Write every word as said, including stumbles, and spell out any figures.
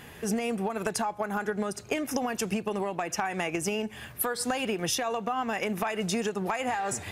is named one of the top one hundred most influential people in the world by Time magazine. First Lady Michelle Obama invited you to the White House